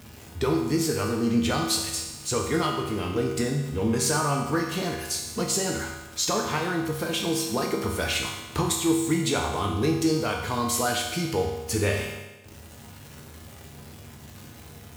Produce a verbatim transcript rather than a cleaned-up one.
Don't visit other leading job sites. So if you're not looking on LinkedIn, you'll miss out on great candidates like Sandra. Start hiring professionals like a professional. Post your free job on linkedin dot com slash people today.